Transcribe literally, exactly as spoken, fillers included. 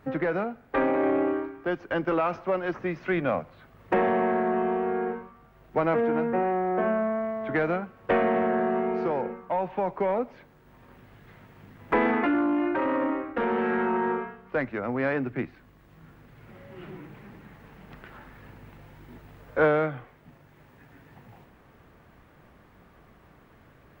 together. That's, and the last one is these three notes. One after another. Together. So, all four chords. Thank you, and we are in the piece. Uh,